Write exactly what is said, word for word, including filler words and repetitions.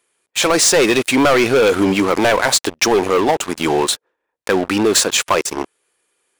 Shall I say that if you marry her whom you have now asked to join her lot with yours, there will be no such fighting?